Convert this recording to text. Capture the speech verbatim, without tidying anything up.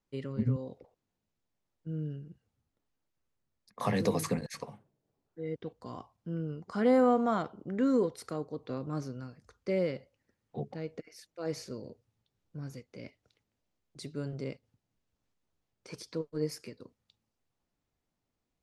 いろいろ。うん。カレーとか作るんですか？カレーとか、うん、カレーはまあ、ルーを使うことはまずなくて、お、だいたいスパイスを混ぜて、自分で適当ですけど、